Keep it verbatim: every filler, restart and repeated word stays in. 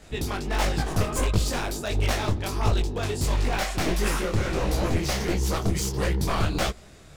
Fit my knowledge and take shots like an alcoholic, but it's all gossip. This girl on these streets, I be straight mine up.